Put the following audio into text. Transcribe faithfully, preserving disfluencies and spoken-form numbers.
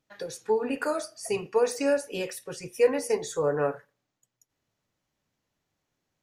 actos públicos, simposios y exposiciones en su honor.